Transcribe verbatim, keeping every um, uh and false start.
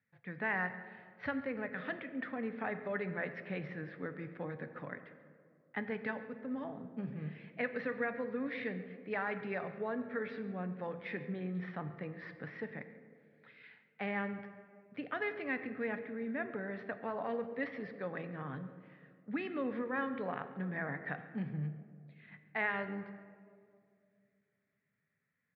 After that, something like one hundred twenty-five voting rights cases were before the court, and they dealt with them all. Mm-hmm. It was a revolution. The idea of one person, one vote should mean something specific. And the other thing I think we have to remember is that while all of this is going on, we move around a lot in America. Mm-hmm. And